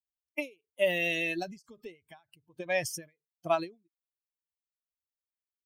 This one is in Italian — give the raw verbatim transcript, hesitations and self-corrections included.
e eh, la discoteca, che poteva essere tra le undici